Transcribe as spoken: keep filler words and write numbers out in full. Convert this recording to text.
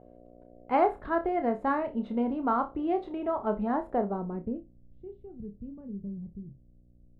S ખાતે રસાયણ ઇજનેરીમાં પીએચડીનો અભ્યાસ કરવા માટે શિષ્યવૃત્તિ મળી ગઈ હતી.